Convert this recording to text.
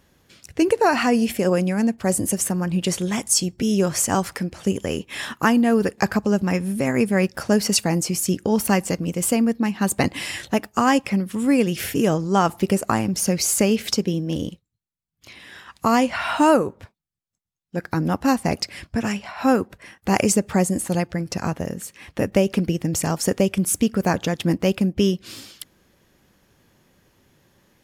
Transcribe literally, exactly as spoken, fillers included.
Think about how you feel when you're in the presence of someone who just lets you be yourself completely. I know that a couple of my very, very closest friends who see all sides of me, the same with my husband. Like, I can really feel love because I am so safe to be me. I hope, look, I'm not perfect, but I hope that is the presence that I bring to others, that they can be themselves, that they can speak without judgment, they can be